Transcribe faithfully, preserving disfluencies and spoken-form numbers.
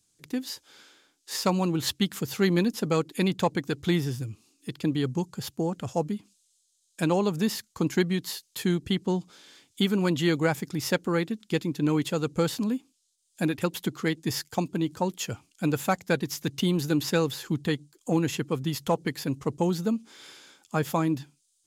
Someone will speak for three minutes about any topic that pleases them. It can be a book, a sport, a hobby. And all of this contributes to people, even when geographically separated, getting to know each other personally. And it helps to create this company culture. And the fact that it's the teams themselves who take ownership of these topics and propose them, I find